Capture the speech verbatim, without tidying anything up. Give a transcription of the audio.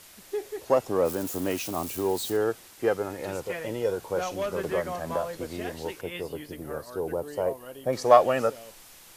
plethora of information on tools here. If you have any, any other questions, go to garden time dot t v and we'll click over to the uh, Stihl website. Already. Thanks a lot, Wayne. So.